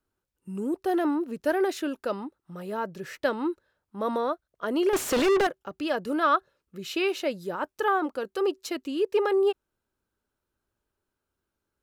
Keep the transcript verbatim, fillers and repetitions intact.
नूतनं वितरणशुल्कं मया दृष्टम्, मम अनिलसिलिण्डर् अपि अधुना विशेषयात्रां कर्तुम् इच्छति इति मन्ये।